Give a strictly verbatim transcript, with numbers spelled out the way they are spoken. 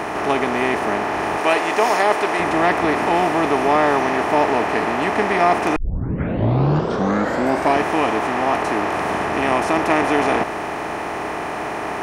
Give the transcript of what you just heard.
plug in the A-frame. But you don't have to be directly over the wire when you're fault locating. You can be off to the four or five foot if you want to. You know, sometimes there's a